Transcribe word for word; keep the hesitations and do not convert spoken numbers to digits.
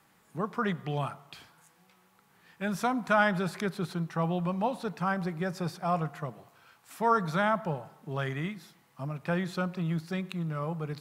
we're pretty blunt. And sometimes this gets us in trouble, but most of the times it gets us out of trouble. For example, ladies, I'm going to tell you something you think you know, but it's